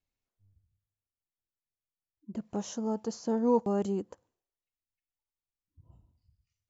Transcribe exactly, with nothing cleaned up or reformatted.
да пошла ты сорока говорит